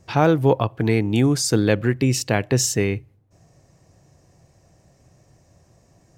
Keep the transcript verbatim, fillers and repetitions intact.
हाल वो अपने new celebrity status से